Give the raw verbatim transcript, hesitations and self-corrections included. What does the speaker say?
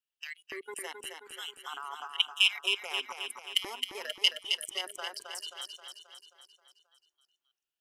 thirty percent on all the